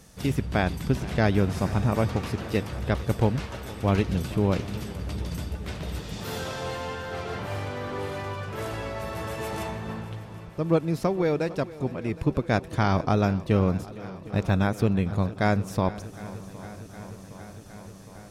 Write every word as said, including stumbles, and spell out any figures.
ที่สิบแปดพฤศจิกายนสองพันห้าร้อยหกสิบเจ็ดกับกระผมวาริศหนึ่งช่วยตำรวจนิวเซาท์เวลส์ได้จับกลุ่มอดีตผู้ประกาศข่าวอาลันโจนส์ในฐานะส่วนหนึ่งของการสอบ